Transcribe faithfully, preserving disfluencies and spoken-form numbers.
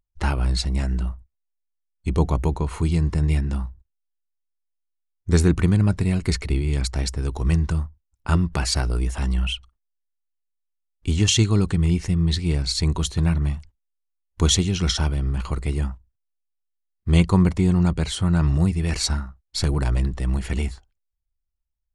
estaba enseñando, y poco a poco fui entendiendo. Desde el primer material que escribí hasta este documento han pasado diez años. Y yo sigo lo que me dicen mis guías sin cuestionarme, pues ellos lo saben mejor que yo. Me he convertido en una persona muy diversa, seguramente muy feliz.